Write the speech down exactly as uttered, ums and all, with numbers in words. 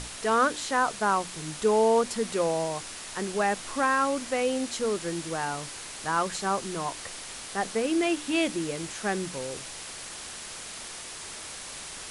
Dance shalt thou from door to door, and where proud vain children dwell, thou shalt knock, that they may hear thee and tremble.